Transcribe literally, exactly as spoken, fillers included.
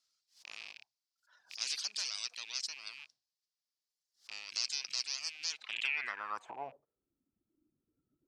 어. 아직 한 달 남았다고 하잖아. 어 나도 나도 한 달 반 정도 남아가지고